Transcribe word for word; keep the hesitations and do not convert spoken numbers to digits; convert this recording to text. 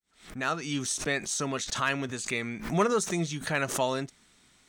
now that you've spent so much time with this game, one of those things you kind of fall into